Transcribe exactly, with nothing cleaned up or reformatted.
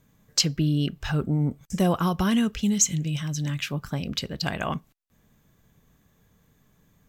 to be potent, though albino penis envy has an actual claim to the title.